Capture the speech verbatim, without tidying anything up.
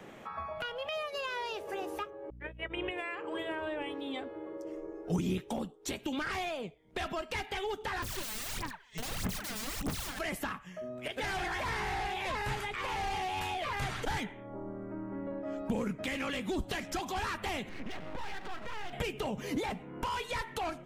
A mí me da un helado de fresa. A mí me da un helado de vainilla. Oye, coche tu madre. ¿Pero por qué te gusta la fresa? ¿Por qué no le gusta el chocolate? ¡Les voy a cortar el pito! ¡Les voy a cortar!